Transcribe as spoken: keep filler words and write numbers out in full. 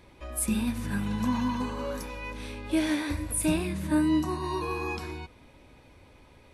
这份爱，让这份爱